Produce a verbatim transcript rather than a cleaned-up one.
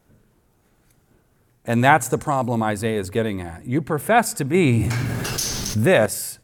And that's the problem Isaiah is getting at. You profess to be this,